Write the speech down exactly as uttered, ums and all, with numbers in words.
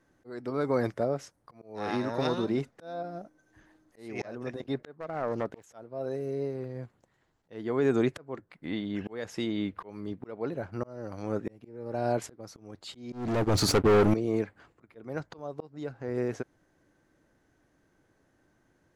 Lo que tú me comentabas, como ir como Ah, turista, e igual uno fíjate. tiene que ir preparado, no te salva de... eh, yo voy de turista porque, y voy así con mi pura polera, no, no, no, uno tiene que prepararse con su mochila, con su saco de dormir, porque al menos toma dos días. eh,